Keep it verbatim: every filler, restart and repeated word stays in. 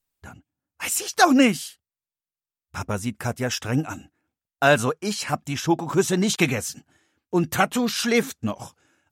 Dann: Weiß ich doch nicht. Papa sieht Katja streng an. Also ich hab die Schokoküsse nicht gegessen. Und Tattoo schläft noch.